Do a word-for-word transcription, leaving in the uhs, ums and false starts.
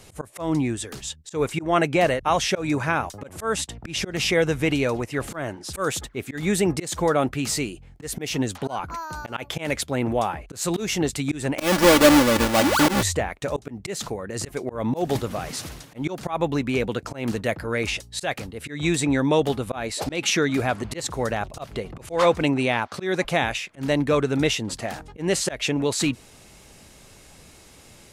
for phone users. So if you want to get it, I'll show you how. But first, be sure to share the video with your friends. First, if you're using Discord on P C, this mission is blocked, and I can't explain why. The solution is to use an Android emulator like BlueStack to open Discord as if it were a mobile device, and you'll probably be able to claim the decoration. Second, if you're using your mobile device, make sure you have the Discord app update. Before opening the app, clear the cache, and then go to the Missions tab. In this section, we'll see